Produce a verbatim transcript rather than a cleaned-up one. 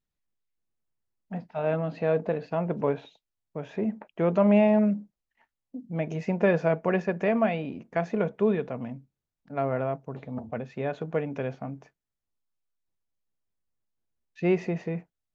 Está demasiado interesante, pues, pues sí. Yo también me quise interesar por ese tema y casi lo estudio también, la verdad, porque me parecía súper interesante. Sí, sí, sí.